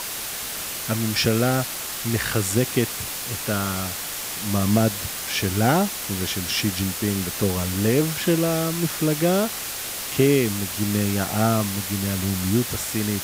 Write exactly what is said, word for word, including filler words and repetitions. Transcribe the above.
הממשלה מחזקת את המעמד שלה ושל שי ג'ינפינג בתור הלב של המפלגה, כמגיני העם, מגיני הלאומיות הסינית,